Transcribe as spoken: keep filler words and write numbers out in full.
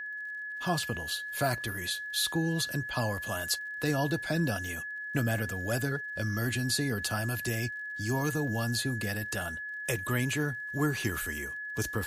Hospitals, factories, schools, and power plants, they all depend on you. No matter the weather, emergency, or time of day, you're the ones who get it done. At Grainger, we're here for you with professional